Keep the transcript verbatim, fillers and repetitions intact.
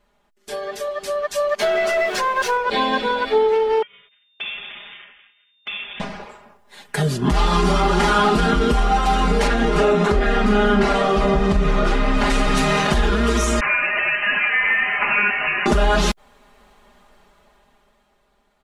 Cause mama, I'm in love with the criminal.